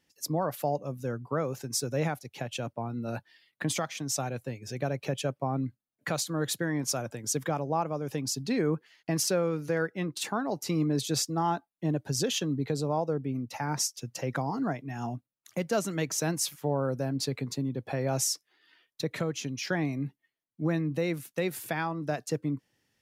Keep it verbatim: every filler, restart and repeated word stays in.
It's more a fault of their growth. And so they have to catch up on the construction side of things. They got to catch up on customer experience side of things. They've got a lot of other things to do. And so their internal team is just not in a position because of all they're being tasked to take on right now. It doesn't make sense for them to continue to pay us to coach and train when they've they've found that tipping